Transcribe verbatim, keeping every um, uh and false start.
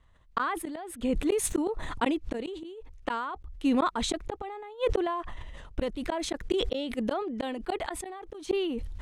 आज लस घेतलीस तू आणि तरीही ताप किंवा अशक्तपणा नाहीये तुला. प्रतिकारशक्ती एकदम दणकट असणार तुझी.